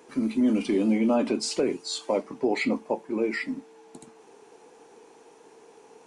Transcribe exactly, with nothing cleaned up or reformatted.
community in the United States by proportion of population.